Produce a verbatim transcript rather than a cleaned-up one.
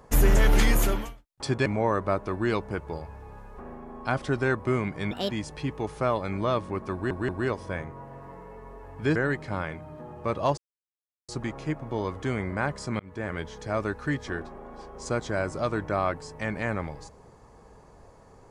Today more about the real Pitbull. After their boom in the eighties, people fell in love with the real, real, real thing. This very kind, but also be capable of doing maximum damage to other creatures, such as other dogs and animals.